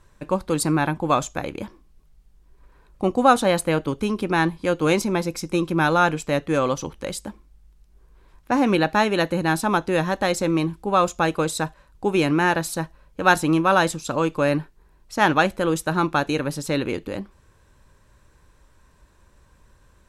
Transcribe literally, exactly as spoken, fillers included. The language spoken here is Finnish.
kohtuullisen määrän kuvauspäiviä. Kun kuvausajasta joutuu tinkimään, joutuu ensimmäiseksi tinkimään laadusta ja työolosuhteista. Vähemmillä päivillä tehdään sama työ hätäisemmin kuvauspaikoissa, kuvien määrässä ja varsinkin valaisussa oikoen, sään vaihteluista hampaat irvessä selviytyen.